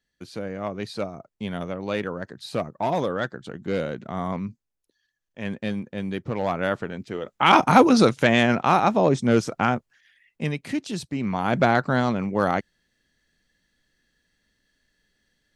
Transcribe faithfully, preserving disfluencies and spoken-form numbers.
to say, oh, they suck. You know, their later records suck. All their records are good. Um, and and and they put a lot of effort into it. I, I was a fan. I, I've always noticed I, and it could just be my background and where I